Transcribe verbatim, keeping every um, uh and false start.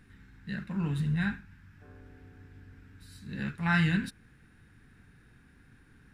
ya perlu, sehingga klien